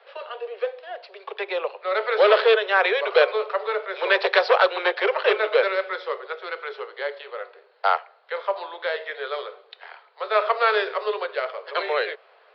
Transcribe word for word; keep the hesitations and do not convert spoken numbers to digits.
fond en deux mille vingt et un ci biñ ko tegee loxo wala xëy na ñaar yooyu du benn xam nga répression mu nekk kaso ak mu nekk këram xëy na du benn répression bi nature répression bi gars yi ciy warante ah kenn xamul lu gars yi génnee lan la man daal xam naa ne am na lu ma jaaxal mooy